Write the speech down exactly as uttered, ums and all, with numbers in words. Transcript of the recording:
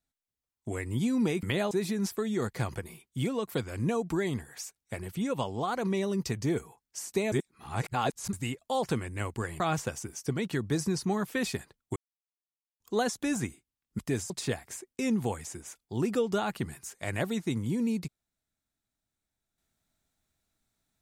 When you make mail decisions for your company, you look for the no-brainers. And if you have a lot of mailing to do, Stamp is the ultimate no-brainer processes to make your business more efficient. Less busy. Digital checks, invoices, legal documents, and everything you need to